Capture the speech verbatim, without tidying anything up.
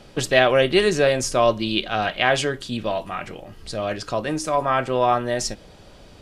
With that, what I did is I installed the uh, Azure Key Vault module. So I just called install module on this.